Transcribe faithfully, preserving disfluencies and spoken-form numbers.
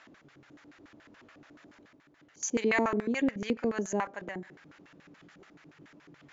сериал мир дикого запада